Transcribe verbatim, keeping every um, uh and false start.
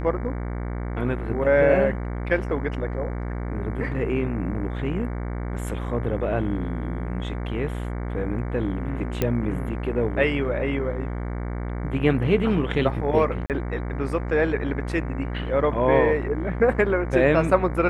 برضو، انا اتغديت بقى. وكلت وجيت لك اهو. اتغديت بقى ايه، ملوخيه، بس الخضره بقى ال- مش اكياس. فاهم انت اللي مم. بتتشمس دي كده و... ايوه ايوه ايوه. دي جامده، هي دي ده الملوخيه اللي ده حوار تتاكل. ال- ال- بالظبط، اللي اللي بتشد دي، يا رب اه اللي بتشد بتاع فاهم. سمو